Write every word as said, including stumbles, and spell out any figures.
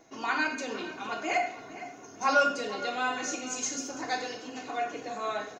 মানার জন্য, আমাদের ভালোর জন্য। যেমন আমরা শিখেছি সুস্থ থাকার জন্য কী কী খাবার খেতে হয়,